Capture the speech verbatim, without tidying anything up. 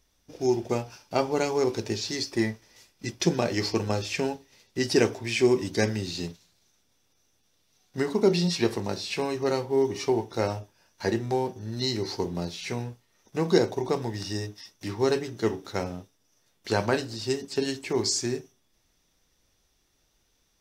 kurwa ahoraho y'abakatechiste ituma iyo formation igera ku byo igamije. Mu bikorwa byinshi bya formation ihoraho bishoboka harimo n'iyo formation nubwo yakorwa mu bihe bihora bigaruka byamara igihe cyari cyose